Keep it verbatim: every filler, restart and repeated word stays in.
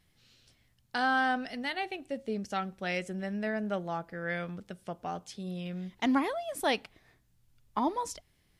Um, and then I think the theme song plays, and then they're in the locker room with the football team. And Riley is like almost